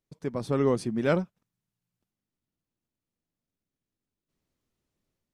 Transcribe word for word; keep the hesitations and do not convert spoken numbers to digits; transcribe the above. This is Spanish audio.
¿Te pasó algo similar?